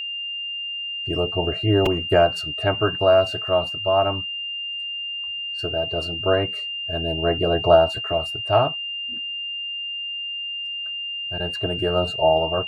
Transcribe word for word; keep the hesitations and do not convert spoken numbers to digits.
If you look over here, we've got some tempered glass across the bottom, so that doesn't break, and then regular glass across the top. And it's going to give us all of our